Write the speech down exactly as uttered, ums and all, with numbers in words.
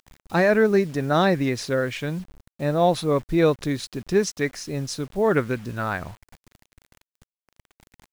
I utterly deny the assertion, and also appeal to statistics in support of the denial.